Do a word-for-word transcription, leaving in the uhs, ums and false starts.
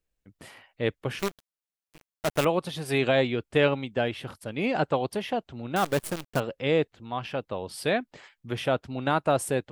פשוט אתה לא רוצה שזה ייראה יותר מדי שחצני, אתה רוצה שהתמונה בעצם תראה את מה שאתה עושה, ושהתמונה תעשה את